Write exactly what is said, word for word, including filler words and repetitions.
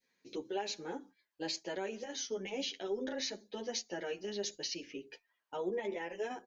Al citoplasma, l'esteroide s'uneix a un receptor d'esteroides específic, a una llarga